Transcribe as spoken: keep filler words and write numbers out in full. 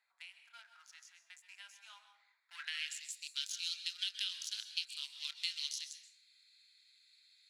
Dentro del proceso de investigación por la desestimación de una causa en favor de dos